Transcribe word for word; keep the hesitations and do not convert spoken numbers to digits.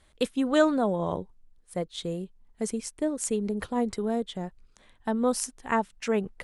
"If you will know all," said she, as he still seemed inclined to urge her, "I must have drink